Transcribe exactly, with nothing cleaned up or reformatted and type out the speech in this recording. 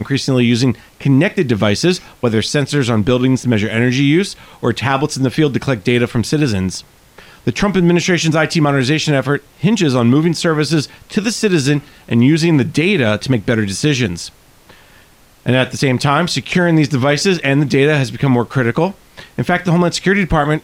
increasingly using connected devices, whether sensors on buildings to measure energy use or tablets in the field to collect data from citizens. The Trump administration's I T modernization effort hinges on moving services to the citizen and using the data to make better decisions. And at the same time, securing these devices and the data has become more critical. In fact, the Homeland Security Department